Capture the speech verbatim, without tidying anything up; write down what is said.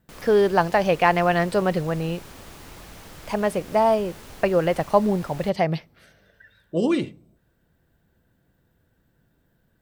คือหลังจากเหตุการณ์ในวันนั้นจนมาถึงวันนี้ไทมาเซกได้ประโยชน์อะไรจากข้อมูลของประเทศไทยไหมอุ้ย